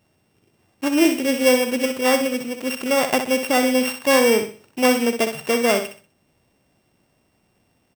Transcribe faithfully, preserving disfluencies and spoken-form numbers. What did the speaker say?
А мы с друзьями будем праздновать выпускной от начальной школы, можно так сказать.